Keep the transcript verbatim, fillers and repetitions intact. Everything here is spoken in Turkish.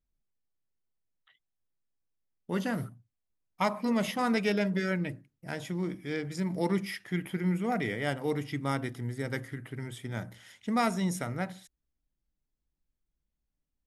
Hocam, aklıma şu anda gelen bir örnek. Yani şu bu e, bizim oruç kültürümüz var ya, yani oruç ibadetimiz ya da kültürümüz filan. Şimdi bazı insanlar